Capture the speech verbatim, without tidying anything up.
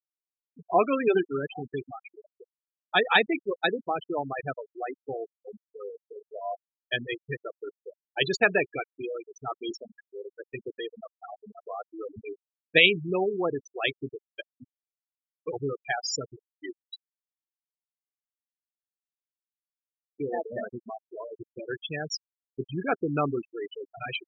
I'll go the other direction and take Montreal. I, I think I think Montreal might have a light bulb and they pick up their foot. I just have that gut feeling. It's not based on analytics. I think that they have enough talent in that roster. I mean, they, they know what it's like to defend over the past several years. Yeah, I think Montreal has a better chance. If you got the numbers, Rachel, and I should